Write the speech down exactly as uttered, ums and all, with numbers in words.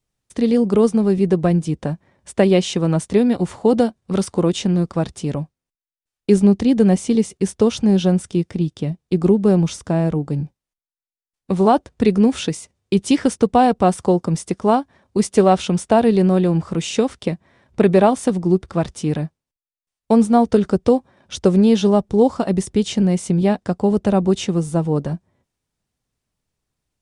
Стрелил грозного вида бандита, стоящего на стреме у входа в раскуроченную квартиру. Изнутри доносились истошные женские крики и грубая мужская ругань. Влад, пригнувшись и тихо ступая по осколкам стекла, устилавшим старый линолеум хрущевки, пробирался вглубь квартиры. Он знал только то, что в ней жила плохо обеспеченная семья какого-то рабочего с завода.